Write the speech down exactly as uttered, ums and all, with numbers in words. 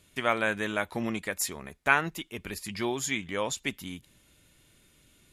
Festival della Comunicazione. Tanti e prestigiosi gli ospiti